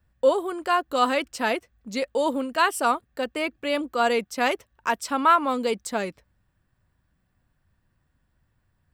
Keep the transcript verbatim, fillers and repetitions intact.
ओ हुनका कहैत छथि जे ओ हुनकासँ कतेक प्रेम करैत छथि आ क्षमा मँगैत छथि।